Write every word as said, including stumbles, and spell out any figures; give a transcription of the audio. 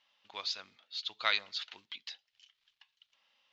głosem stukając w pulpit.